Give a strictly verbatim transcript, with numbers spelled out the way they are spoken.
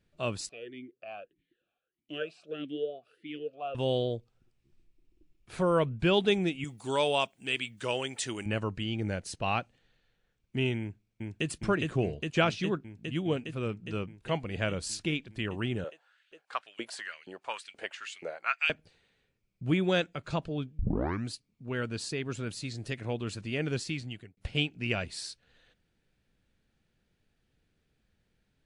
of standing at ice level, field level, for a building that you grow up maybe going to and never being in that spot. I mean, it's pretty it, cool. It, Josh, you were it, you went it, for the, the it, company, had a skate at the arena a couple weeks ago, and you're posting pictures from that. I, I, we went a couple rooms where the Sabres would have season ticket holders. At the end of the season, you can paint the ice.